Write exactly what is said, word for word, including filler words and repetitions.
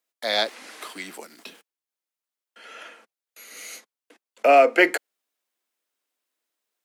at Cleveland. Uh, big